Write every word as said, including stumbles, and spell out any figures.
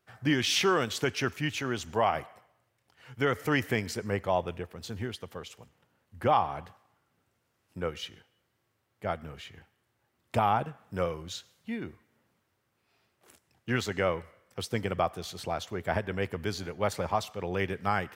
the assurance that your future is bright. There are three things that make all the difference, and here's the first one. God knows you. God knows you. God knows you. Years ago, I was thinking about this this last week. I had to make a visit at Wesley Hospital late at night,